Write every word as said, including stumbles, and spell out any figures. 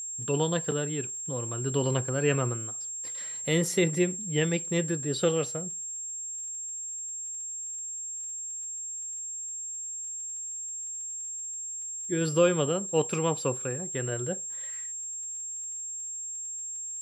Dolana kadar yerim. Normalde dolana kadar yememen lazım. En sevdiğim yemek nedir diye sorarsan göz doymadan oturmam sofraya genelde.